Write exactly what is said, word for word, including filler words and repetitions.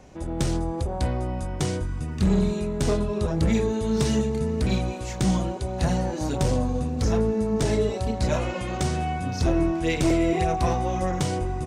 People and music, each one has a voice. Some play guitar, and some play a harp.